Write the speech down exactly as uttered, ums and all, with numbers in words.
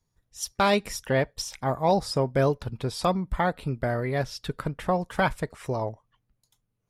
Spike strips are also built into some parking barriers to control traffic flow.